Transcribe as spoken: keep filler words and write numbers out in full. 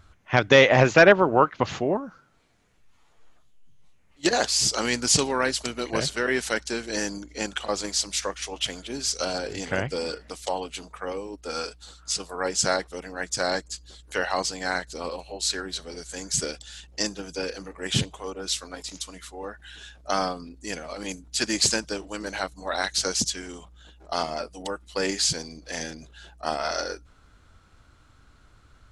Have they? Has that ever worked before? Yes, I mean the civil rights movement okay. was very effective in, in causing some structural changes. Uh, you okay. know, the the fall of Jim Crow, the Civil Rights Act, Voting Rights Act, Fair Housing Act, a, a whole series of other things. The end of the immigration quotas from nineteen twenty-four. Um, you know, I mean, to the extent that women have more access to uh, the workplace and and uh,